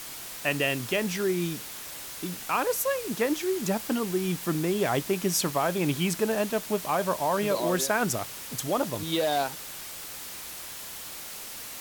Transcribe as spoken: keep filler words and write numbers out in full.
And then Gendry, honestly, Gendry definitely, for me, I think is surviving, and he's going to end up with either Arya or Sansa. It's one of them. Yeah.